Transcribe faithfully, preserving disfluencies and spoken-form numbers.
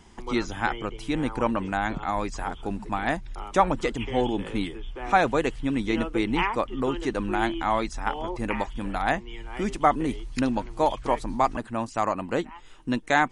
ជាសហប្រធាននៃក្រុមតំណាងឲ្យសហគមន៍ខ្មែរចង់បញ្ជាក់ចំហរួមគ្នាហើយអ្វីដែលខ្ញុំនិយាយនៅពេលនេះក៏ដូចជាតំណាងឲ្យសហប្រធានរបស់ខ្ញុំដែរគឺច្បាប់នេះនឹងបង្កកទ្រព្យសម្បត្តិនៅក្នុងសហរដ្ឋអាមេរិកនិងការ